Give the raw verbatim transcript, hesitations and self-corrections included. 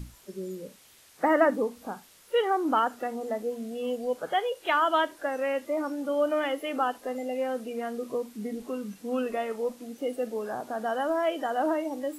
तो ये पहला जोक था। फिर हम बात करने लगे, ये वो पता नहीं क्या बात कर रहे थे, हम दोनों ऐसे ही बात करने लगे और दिव्यांगु को बिल्कुल भूल गए। वो पीछे से बोल रहा था, दादा भाई दादा भाई। हमने